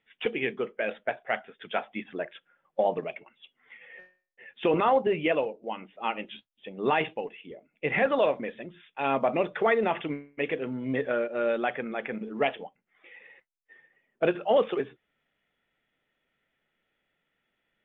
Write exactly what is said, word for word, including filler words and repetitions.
It's typically a good best, best practice to just deselect all the red ones. So now the yellow ones are interesting. Lifeboat here. It has a lot of missings, uh, but not quite enough to make it a, uh, uh, like a like a red one. But it also is